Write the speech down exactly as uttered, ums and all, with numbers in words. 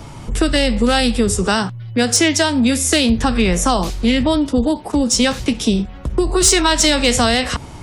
초대 무라이 교수가 며칠 전 뉴스 인터뷰에서 일본 도호쿠 지역, 특히 후쿠시마 지역에서의